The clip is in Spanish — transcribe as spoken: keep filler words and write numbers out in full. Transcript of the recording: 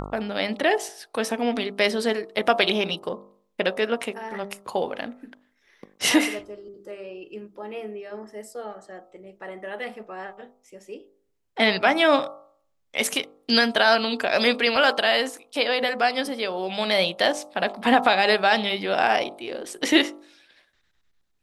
Cuando entras, cuesta como mil pesos el, el papel higiénico. Creo que es lo que, lo Ah, que cobran. ah, pero te, te imponen, digamos, eso. O sea, tenés, para entrar tenés que pagar, sí o sí. En el baño, es que no he entrado nunca. Mi primo la otra vez que iba a ir al baño se llevó moneditas para, para pagar el baño y yo, ay, Dios.